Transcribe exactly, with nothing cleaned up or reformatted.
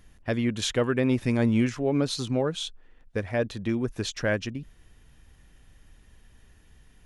Have you discovered anything unusual, Missus Morris, that had to do with this tragedy?